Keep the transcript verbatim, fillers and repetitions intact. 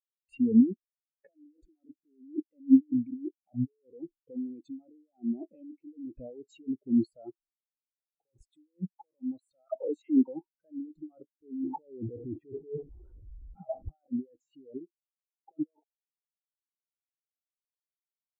tieni ka ng'wech mar piny en digri aboro to ng'wech mar yamo en kilomita auchiel kuom sa. Koth chwe koromo sa ochiko ka liet mar piny koidho to chopo apar gi achiel kodok